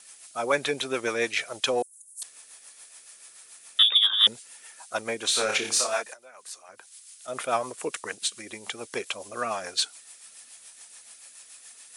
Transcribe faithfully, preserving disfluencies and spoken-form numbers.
I went into the village and told and made a search inside and outside, and found the footprints leading to the pit on the rise.